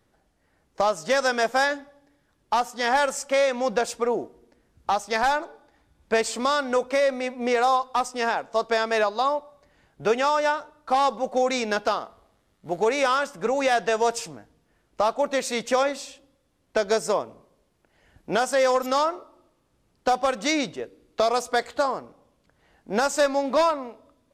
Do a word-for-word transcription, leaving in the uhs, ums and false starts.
Tha zgjedhe me fe, as njëherë s'ke mu dëshpëru, as njëherë peshman nuk ke mi, mira as njëherë. Thot pejgamberi Allah, dunjaja ka bukuri në ta. Bukuria është gruaja e devotshme. Ta kur të shiqojsh, të gëzon. Nëse e urnon, të përgjigjet, të respekton. Nëse mungon